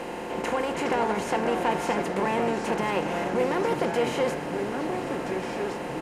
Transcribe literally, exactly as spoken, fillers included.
twenty-two dollars and seventy-five cents brand new today. Remember the dishes? Remember the dishes?